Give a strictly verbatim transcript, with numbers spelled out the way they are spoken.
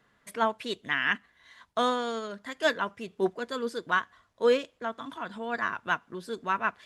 เราผิดนะเออถ้าเกิดเราผิดปุ๊บก็จะรู้สึกว่าอุ๊ยเราต้องขอโทษอะแบบรู้สึกว่าแบบ